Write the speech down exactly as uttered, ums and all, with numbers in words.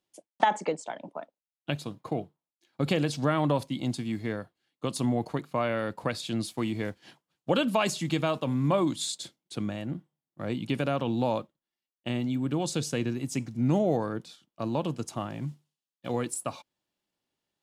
that's a good starting point. Excellent. Cool. Okay, let's round off the interview here. Got some more quickfire questions for you here. What advice do you give out the most to men, right? You give it out a lot. And you would also say that it's ignored a lot of the time, or it's the